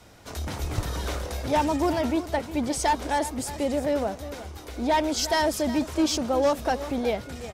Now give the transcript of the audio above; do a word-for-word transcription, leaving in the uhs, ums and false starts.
Я могу набить так пятьдесят раз без перерыва. Я мечтаю забить тысячу голов, как Пеле.